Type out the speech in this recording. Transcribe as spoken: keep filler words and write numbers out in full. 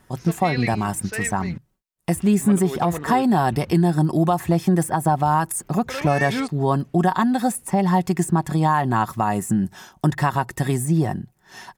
folgendermaßen zusammen. Es ließen sich auf keiner der inneren Oberflächen des Asservats Rückschleuderspuren oder anderes zellhaltiges Material nachweisen und charakterisieren.